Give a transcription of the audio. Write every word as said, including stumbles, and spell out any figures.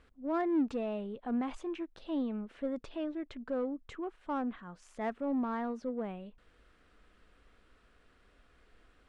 One day a messenger came for the tailor to go to a farmhouse several miles away.